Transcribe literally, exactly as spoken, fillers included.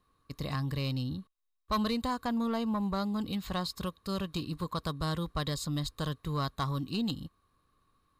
Fitri Anggreni, pemerintah akan mulai membangun infrastruktur di ibu kota baru pada semester dua tahun ini.